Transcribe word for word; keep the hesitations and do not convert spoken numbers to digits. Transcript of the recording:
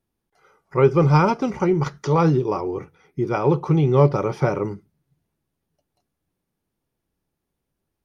Roedd fy nhad yn rhoi maglau i lawr i ddal y cwningod ar y fferm.